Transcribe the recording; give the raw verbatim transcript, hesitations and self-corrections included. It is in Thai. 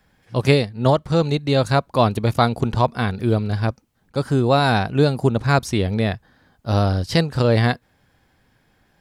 โอเคโน้ตเพิ่มนิดเดียวครับก่อนจะไปฟังคุณท็อปอ่านเอือมนะครับก็คือว่าเรื่องคุณภาพเสียงเนี่ยเอ่อเช่นเคยฮะ